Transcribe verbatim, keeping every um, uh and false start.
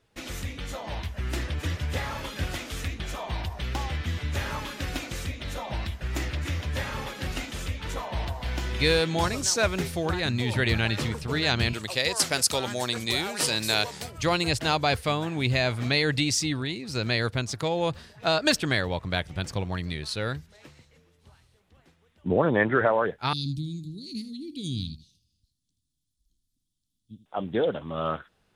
Good morning, seven forty on News Radio ninety-two point three. I'm Andrew McKay. It's Pensacola Morning News. And uh, joining us now by phone, we have Mayor D C Reeves, the mayor of Pensacola. Uh, Mister Mayor, welcome back to the Pensacola Morning News, sir. Morning, Andrew. How are you? I'm doing great. How are you doing? I'm good. I'm uh,